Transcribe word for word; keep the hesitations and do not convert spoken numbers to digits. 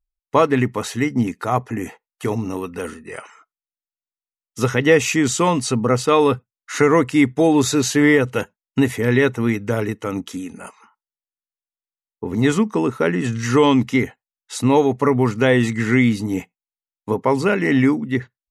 падали последние капли темного дождя. Заходящее солнце бросало широкие полосы света на фиолетовые дали Тонкина. Внизу колыхались джонки, снова пробуждаясь к жизни. Выползали люди,